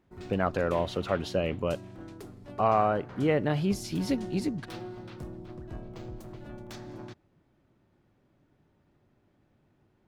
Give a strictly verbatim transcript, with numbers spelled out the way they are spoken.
been out there at all, so it's hard to say. But uh, yeah, no, he's he's a he's a.